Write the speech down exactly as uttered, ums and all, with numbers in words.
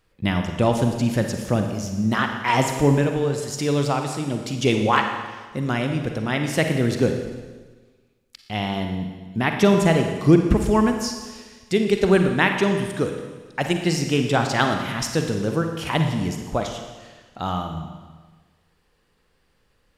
Now, the Dolphins' defensive front is not as formidable as the Steelers, obviously. No T J Watt in Miami, but the Miami secondary is good. And Mac Jones had a good performance. Didn't get the win, but Mac Jones was good. I think this is a game Josh Allen has to deliver. Can he is the question. Um,